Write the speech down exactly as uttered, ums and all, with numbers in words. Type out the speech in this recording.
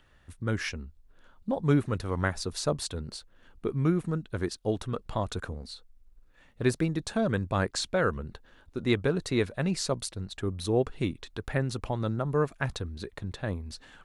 motion, not movement of a mass of substance, but movement of its ultimate particles. It has been determined by experiment that the ability of any substance to absorb heat depends upon the number of atoms it contains